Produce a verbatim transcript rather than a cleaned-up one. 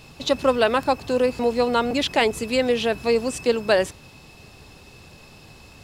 O problemach, o których mówią nam mieszkańcy. Wiemy, że w województwie lubelskim